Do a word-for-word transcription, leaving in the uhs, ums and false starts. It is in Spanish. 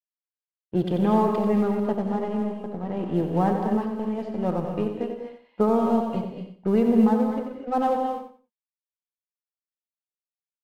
Y que no, que a mí me gusta tomar ahí, me gusta tomar ahí. Igual tomaste de eso, lo rompiste. Todos estuvimos más de una semana